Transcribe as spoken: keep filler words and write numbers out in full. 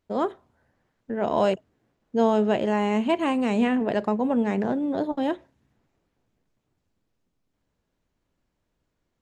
nữa. Rồi, rồi vậy là hết hai ngày ha. Vậy là còn có một ngày nữa nữa thôi á.